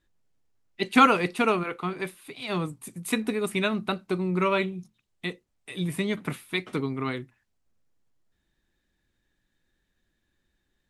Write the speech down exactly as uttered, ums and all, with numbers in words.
Es choro, es choro, pero es, como- es feo. S- Siento que cocinaron tanto con Grovyle. Eh, El diseño es perfecto con Grovyle.